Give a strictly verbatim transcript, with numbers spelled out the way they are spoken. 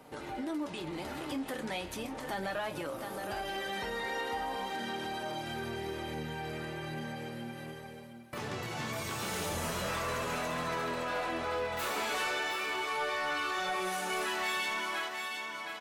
На мобільних, інтернеті та на радіо.